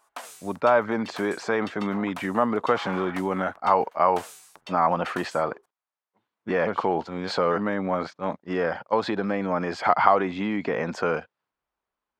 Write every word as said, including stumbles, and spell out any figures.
we'll dive into it. Same thing with me. Do you remember the questions, or do you want to... I'll... I'll... No, I want to freestyle it. Yeah, cool. So the main ones, don't... Yeah. Obviously, the main one is, how, how did you get into